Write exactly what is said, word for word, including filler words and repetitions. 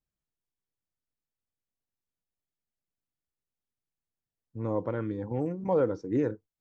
No, para mí es un modelo a seguir.